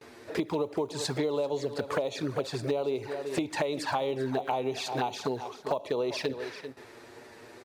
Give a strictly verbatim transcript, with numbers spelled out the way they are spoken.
People reported severe levels of depression, which is nearly three times higher than the Irish national population.